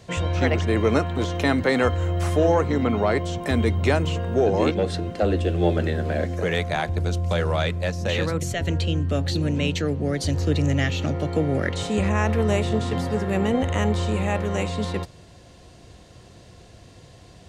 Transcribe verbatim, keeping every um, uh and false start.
She was a relentless campaigner for human rights and against war. The most intelligent woman in America. Critic, activist, playwright, essayist. She wrote seventeen books and won major awards, including the National Book Award. She had relationships with women, and she had relationships